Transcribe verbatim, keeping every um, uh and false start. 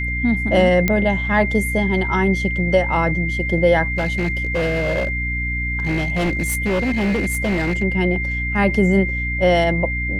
Hı hı. Ee, böyle herkese hani aynı şekilde adil bir şekilde yaklaşmak e, hani hem istiyorum hem de istemiyorum. Çünkü hani herkesin e, ba-